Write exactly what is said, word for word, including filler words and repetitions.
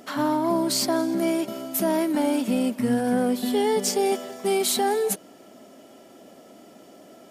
好想你，在每一个日期，你选择。